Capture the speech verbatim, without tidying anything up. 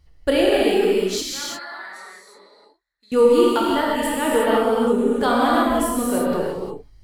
प्रेम योगी आपला तिसरा डोळा उघडून कामाला भस्म करतो.